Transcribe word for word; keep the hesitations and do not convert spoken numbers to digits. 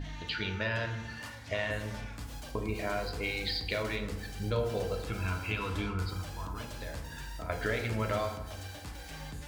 between man and well, he has a scouting noble that's going to have Hail of Doom as a right there. Uh, Dragon went off